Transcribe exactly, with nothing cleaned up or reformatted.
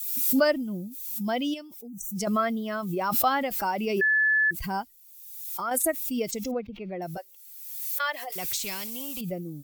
ಇವರು ಮರಿಯಂ ಉಜ್ ಜಮಾನಿಯ ವ್ಯಾಪಾರ ಕಾರ್ಯ ಆಸಕ್ತಿಯ ಚಟುವಟಿಕೆಗಳ ಬಗ್ಗೆ ಅರ್ಹ ಲಕ್ಷ್ಯ ನೀಡಿದನು.